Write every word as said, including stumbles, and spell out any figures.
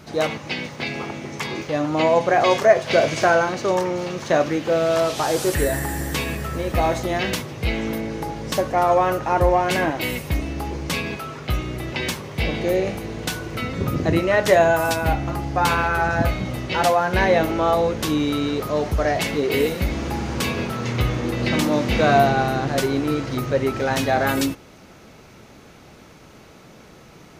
Siap. Yang mau oprek-oprek juga bisa langsung jabri ke Pak Itut ya. Ini kaosnya Sekawan Arwana. Oke, hari ini ada empat arwana yang mau dioprek D E. Semoga hari ini diberi kelancaran.